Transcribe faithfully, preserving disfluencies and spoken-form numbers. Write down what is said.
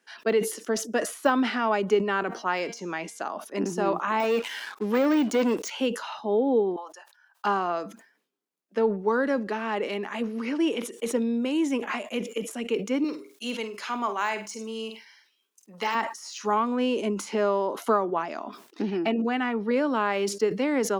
but it's for, but somehow I did not apply it to myself. And mm-hmm. so I really didn't take hold of the word of God. And I really, it's, it's amazing. I, it, it's like, it didn't even come alive to me that strongly until for a while. Mm-hmm. And when I realized that there is a